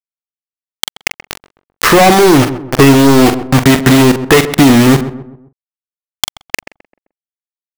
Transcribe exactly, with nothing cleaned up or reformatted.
Suamu temu bibliotek pinu.